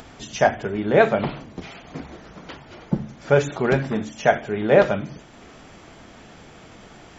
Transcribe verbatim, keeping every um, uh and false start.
chapter eleven, First Corinthians chapter eleven,